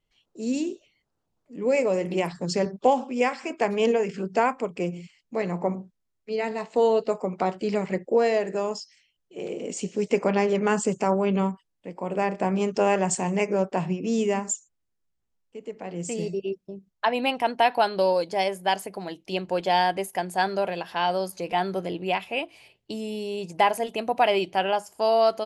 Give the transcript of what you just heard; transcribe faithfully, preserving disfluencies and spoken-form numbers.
y luego del viaje, o sea, el post viaje también lo disfrutás porque, bueno, con, mirás las fotos, compartís los recuerdos, eh, si fuiste con alguien más está bueno recordar también todas las anécdotas vividas. ¿Qué te parece? Sí, a mí me encanta cuando ya es darse como el tiempo, ya descansando, relajados, llegando del viaje y darse el tiempo para editar las fotos